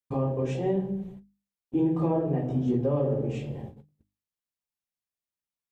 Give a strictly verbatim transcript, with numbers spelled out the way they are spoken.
کار باشه این کار نتیجه دار میشه.